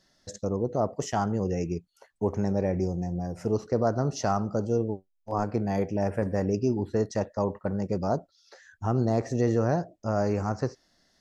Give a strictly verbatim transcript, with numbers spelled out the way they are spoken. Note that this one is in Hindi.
करोगे तो आपको शाम ही हो जाएगी उठने में, रेडी होने में। फिर उसके बाद हम शाम का जो वहाँ की नाइट लाइफ है दिल्ली की, उसे चेकआउट करने के बाद हम नेक्स्ट डे जो है अ, यहाँ से